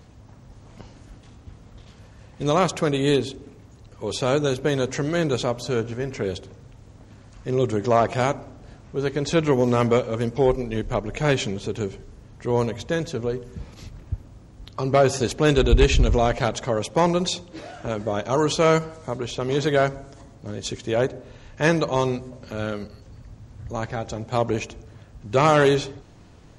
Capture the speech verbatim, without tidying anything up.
In the last twenty years or so, there's been a tremendous upsurge of interest in Ludwig Leichhardt, with a considerable number of important new publications that have drawn extensively on both the splendid edition of Leichhardt's Correspondence uh, by Arusso, published some years ago, nineteen sixty-eight, and on um, Leichhardt's unpublished diaries